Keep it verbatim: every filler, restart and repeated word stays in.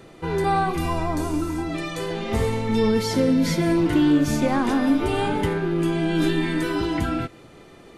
那我我深深地想念。